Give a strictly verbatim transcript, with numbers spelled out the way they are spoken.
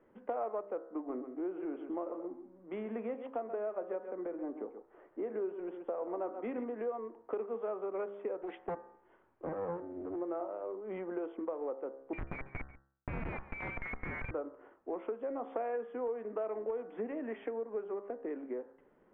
Taap atat bugün özümüz biyligi hiç kanday ajattan bergen jok. El özümüz ta mana bir milyon Kırgız azı Rossiyada işlep mana uy bilösün bagып atat. Oşo jana sayasi oyunların koyup zirelişi көрgөзүп atat elge.